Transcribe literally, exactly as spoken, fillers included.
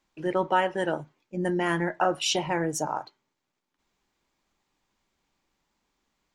little by little, in the manner of Scheherazade.